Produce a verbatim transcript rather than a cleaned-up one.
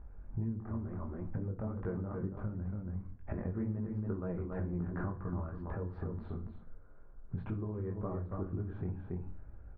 Noon coming, and the doctor not returning, and every minute's delay tending to compromise Tellson's. Mister Laurie advised with Lucy.